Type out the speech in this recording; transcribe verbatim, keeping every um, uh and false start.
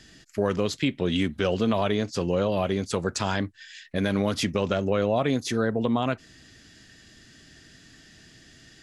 for those people. You build an audience, a loyal audience over time. And then once you build that loyal audience, you're able to monetize.